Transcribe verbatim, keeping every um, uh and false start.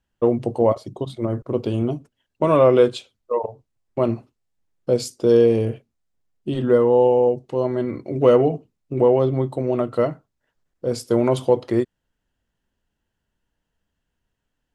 un poco básico si no hay proteína. Bueno, la leche, pero bueno, este, y luego puedo también un huevo. Un huevo es muy común acá. Este, unos hot cakes.